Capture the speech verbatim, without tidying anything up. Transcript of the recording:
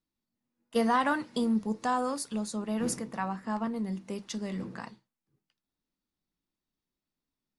Quedaron imputados los obreros que trabajaban en el techo del local.